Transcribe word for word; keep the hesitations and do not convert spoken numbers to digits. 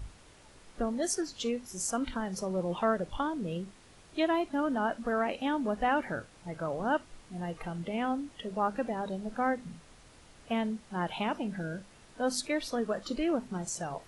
Though Missus Jewkes is sometimes a little hard upon me, yet I know not where I am without her. I go up, and I come down, to walk about in the garden, and, not having her, know scarcely what to do with myself.